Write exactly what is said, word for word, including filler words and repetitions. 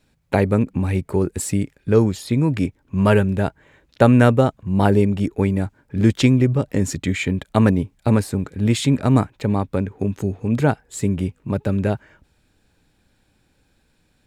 ꯇꯥꯏꯕꯪ ꯃꯍꯩꯀꯣꯜ ꯑꯁꯤ ꯂꯧꯎ ꯁꯤꯡꯎꯒꯤ ꯃꯔꯝꯗ ꯇꯝꯅꯕ ꯃꯥꯂꯦꯝꯒꯤ ꯑꯣꯏꯅ ꯂꯨꯆꯤꯡꯂꯤꯕ ꯏꯟꯁꯇꯤꯇ꯭ꯌꯨꯁꯟ ꯑꯃꯅꯤ ꯑꯃꯁꯨꯡ ꯂꯤꯁꯤꯡ ꯑꯃ ꯆꯃꯥꯄꯟ ꯍꯨꯝꯐꯨ ꯍꯨꯝꯗ꯭ꯔꯥ ꯁꯤꯡꯒꯤ ꯃꯇꯝꯗ